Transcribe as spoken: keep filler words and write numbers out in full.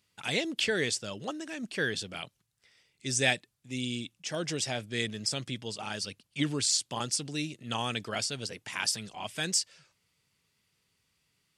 I am curious, though. One thing I'm curious about is that the Chargers have been, in some people's eyes, like irresponsibly non-aggressive as a passing offense.